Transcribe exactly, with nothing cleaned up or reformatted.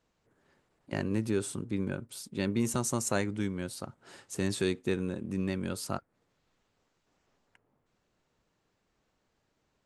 Yani ne diyorsun bilmiyorum. Yani bir insan sana saygı duymuyorsa, senin söylediklerini dinlemiyorsa.